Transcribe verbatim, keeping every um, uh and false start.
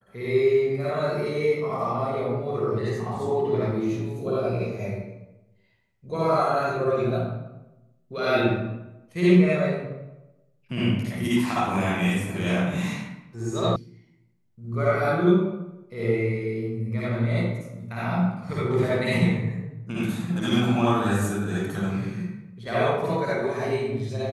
إيه كان إيه آه يومه لما يسمع صوته ولا بيشوف ولا أي حاجة. جرى على الراجل ده وقال له فين جمال. مم. اكيد حقه يعني يسأل يعني. بالظبط. جرى قال له إيه إن الجمل مات نعم وفنان. مم. اللي منهم مرة يصدق الكلام ده. مش عارف بفكر جوه حقيقي مش زي